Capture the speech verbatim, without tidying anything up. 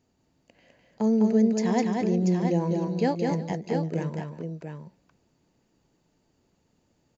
Ong Boon Tat, Lim Yong Hyuk, and Edwin Brown.